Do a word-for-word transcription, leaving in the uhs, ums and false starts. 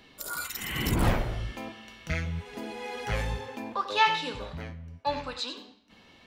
O que é aquilo? Um pudim?